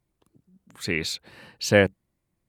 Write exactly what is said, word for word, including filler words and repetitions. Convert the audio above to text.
siis se,